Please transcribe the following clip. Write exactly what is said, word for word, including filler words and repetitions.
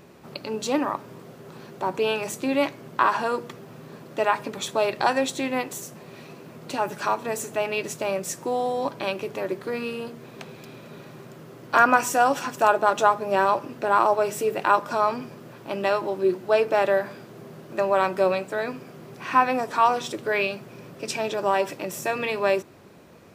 in general. By being a student, I hope that I can persuade other students to have the confidence that they need to stay in school and get their degree. I myself have thought about dropping out, but I always see the outcome and know it will be way better than what I'm going through. Having a college degree can change your life in so many ways.